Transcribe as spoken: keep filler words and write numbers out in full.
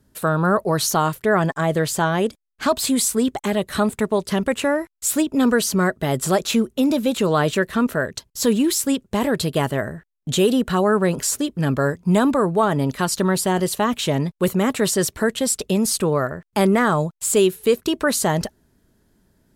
Firmer or softer on either side? Helps you sleep at a comfortable temperature? Sleep Number Smart Beds let you individualize your comfort, so you sleep better together. J D Power ranks Sleep Number number one in customer satisfaction with mattresses purchased in-store. And now, save fifty percent